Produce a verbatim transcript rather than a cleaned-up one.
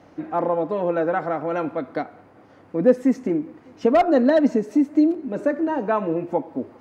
الربطوه الازرق ولا مفكه، وده السيستم. شبابنا اللابس السيستم مسكنا قاموا هم فكوا.